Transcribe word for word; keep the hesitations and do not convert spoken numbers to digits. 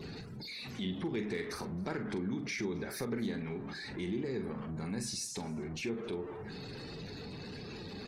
Il pourrait être Bartoluccio da Fabriano et l'élève d'un assistant de Giotto.